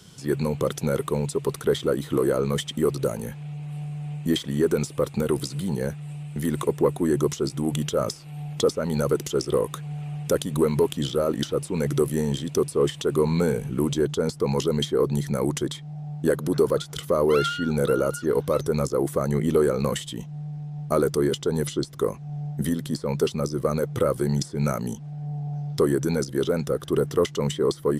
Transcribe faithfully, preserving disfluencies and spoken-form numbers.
z jedną partnerką, co podkreśla ich lojalność i oddanie. Jeśli jeden z partnerów zginie, wilk opłakuje go przez długi czas, czasami nawet przez rok. Taki głęboki żal i szacunek do więzi to coś, czego my, ludzie, często możemy się od nich nauczyć. Jak budować trwałe, silne relacje oparte na zaufaniu i lojalności. Ale to jeszcze nie wszystko. Wilki są też nazywane prawymi synami. To jedyne zwierzęta, które troszczą się o swoich